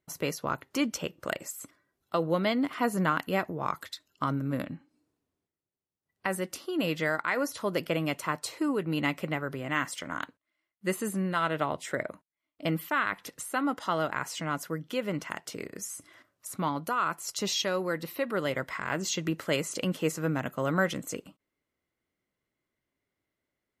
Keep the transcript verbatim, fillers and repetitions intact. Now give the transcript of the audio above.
spacewalk did take place. A woman has not yet walked on the moon. As a teenager, I was told that getting a tattoo would mean I could never be an astronaut. This is not at all true. In fact, some Apollo astronauts were given tattoos, small dots to show where defibrillator pads should be placed in case of a medical emergency.